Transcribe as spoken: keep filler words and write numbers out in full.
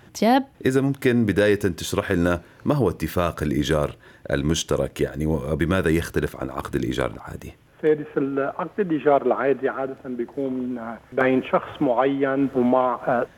تياب، إذا ممكن بداية تشرح لنا ما هو اتفاق الإيجار المشترك يعني وبماذا يختلف عن عقد الإيجار العادي؟ سادس، عقد الإيجار العادي عادة بيكون بين شخص معين ومع